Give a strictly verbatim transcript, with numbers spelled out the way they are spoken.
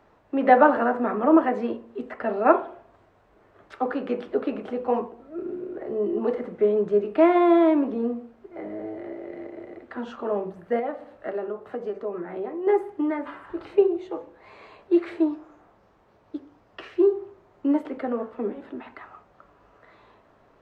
مي دابا الغلط ما عمره ما غادي يتكرر. اوكي قلت اوكي قلت لكم المتتبعين ديالي كاملين آه كنشكرهم بزاف على الوقفه ديالتهم معايا. الناس الناس يكفي، شوف يكفي يكفي الناس اللي كانوا واقفين معايا في المحكمه.